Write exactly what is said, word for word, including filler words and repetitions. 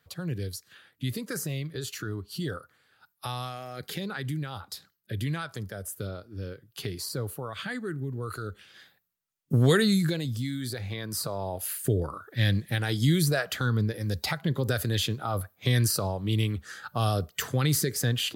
alternatives. Do you think the same is true here? Uh, Ken, I do not. I do not think that's the, the case. So for a hybrid woodworker, what are you going to use a handsaw for? And and I use that term in the in the technical definition of handsaw, meaning a twenty-six inch